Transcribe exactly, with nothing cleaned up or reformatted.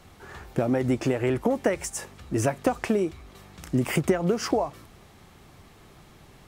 permet d'éclairer le contexte, les acteurs clés, les critères de choix.